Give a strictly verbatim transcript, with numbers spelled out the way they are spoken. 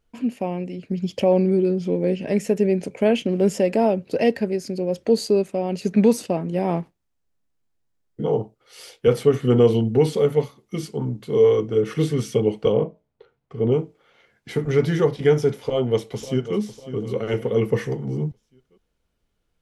Sachen fahren, die ich mich nicht trauen würde, so, weil ich Angst hätte, wen zu crashen, aber das ist ja egal. So L K Ws und sowas, Busse fahren. Ich würde einen Bus fahren, ja. Genau. Ja, zum Beispiel, wenn da so ein Bus einfach ist und äh, der Schlüssel ist da noch da drinne. Ich würde mich natürlich auch die ganze Zeit fragen, was passiert ist, wenn so einfach alle verschwunden sind.